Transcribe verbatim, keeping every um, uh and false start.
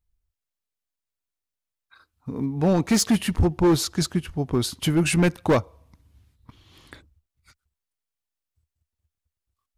Bon, qu'est-ce que tu proposes? Qu'est-ce que tu proposes? Tu veux que je mette quoi?